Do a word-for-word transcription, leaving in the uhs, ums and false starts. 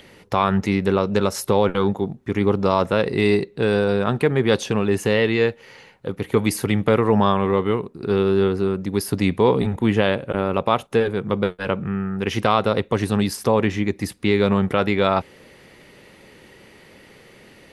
tanti della, della storia comunque più ricordata e eh, anche a me piacciono le serie eh, perché ho visto l'Impero Romano proprio eh, di questo tipo in cui c'è eh, la parte vabbè, era, mh, recitata e poi ci sono gli storici che ti spiegano in pratica